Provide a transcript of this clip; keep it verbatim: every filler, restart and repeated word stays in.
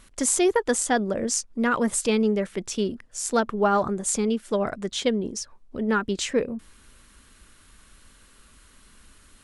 To say that the settlers, notwithstanding their fatigue, slept well on the sandy floor of the chimneys would not be true.